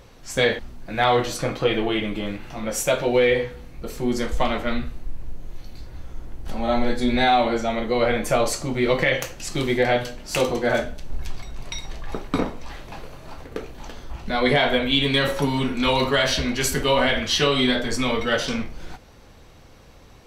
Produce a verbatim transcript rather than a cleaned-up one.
Stay. And now we're just gonna play the waiting game. I'm gonna step away, the food's in front of him. And what I'm gonna do now is I'm gonna go ahead and tell Scooby, okay, Scooby, go ahead. Soko, go ahead. Now we have them eating their food, no aggression, just to go ahead and show you that there's no aggression.